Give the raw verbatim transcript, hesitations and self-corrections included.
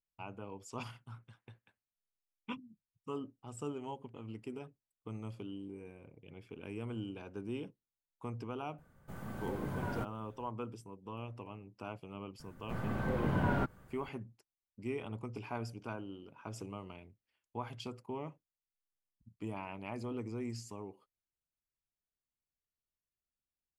عداوة صح. حصل حصل لي موقف قبل كده. كنا في ال يعني في الأيام الإعدادية كنت بلعب، وكنت أنا طبعا بلبس نظارة، طبعا أنت عارف إن أنا بلبس نظارة. ففي واحد جه، أنا كنت الحارس بتاع ال- حارس المرمى يعني. واحد شاط كورة، يعني عايز أقول لك زي الصاروخ.